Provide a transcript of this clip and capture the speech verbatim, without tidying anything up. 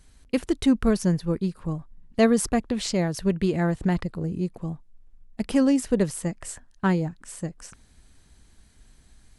If the two persons were equal, their respective shares would be arithmetically equal. Achilles would have six, Ajax six.